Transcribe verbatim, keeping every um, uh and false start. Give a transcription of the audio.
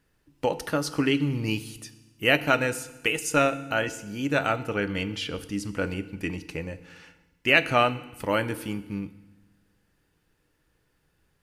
Podcast-Kollegen nicht. Er kann es besser als jeder andere Mensch auf diesem Planeten, den ich kenne. Der kann Freunde finden,